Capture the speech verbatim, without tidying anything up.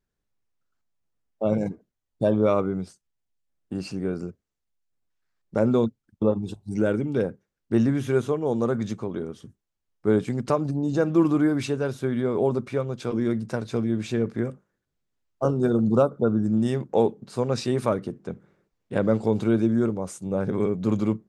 Aynen. Selvi abimiz. Yeşil gözlü. Ben de onun videolarını çok izlerdim de belli bir süre sonra onlara gıcık oluyorsun. Böyle çünkü tam dinleyeceğim durduruyor bir şeyler söylüyor. Orada piyano çalıyor, gitar çalıyor, bir şey yapıyor. Anlıyorum, bırakma bir dinleyeyim. O sonra şeyi fark ettim. Ya ben kontrol edebiliyorum aslında hani bunu durdurup